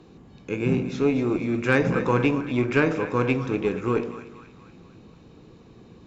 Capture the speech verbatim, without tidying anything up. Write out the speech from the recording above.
Okay, so you you drive according you drive according to the road.